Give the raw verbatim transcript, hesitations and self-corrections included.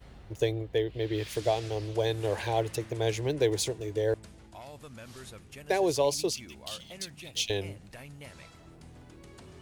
Something they maybe had forgotten on when or how to take the measurement. They were certainly there. All the members of Genesis that was also something key to mention.